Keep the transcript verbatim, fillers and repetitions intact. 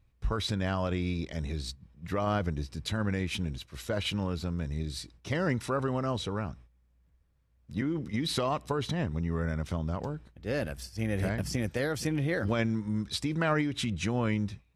personality and his drive and his determination and his professionalism and his caring for everyone else around. You you saw it firsthand when you were at N F L Network. I did. I've seen it. Okay. I've seen it there. I've seen it here. When Steve Mariucci joined